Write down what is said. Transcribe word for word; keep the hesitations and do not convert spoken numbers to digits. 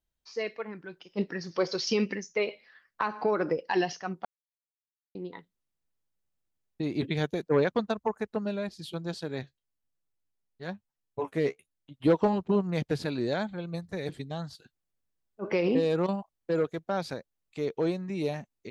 sé, por ejemplo, que, que el presupuesto siempre esté acorde a las campañas. Genial. Sí, y fíjate, te voy a contar por qué tomé la decisión de hacer esto, ¿ya? Porque yo como tú, mi especialidad realmente es finanzas, Ok. pero, pero ¿qué pasa? Que hoy en día